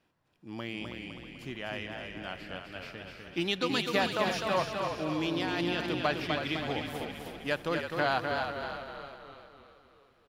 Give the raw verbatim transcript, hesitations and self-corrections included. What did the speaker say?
Мы теряем наши отношения. И не думайте о том, что у меня нет больших грехов. Я только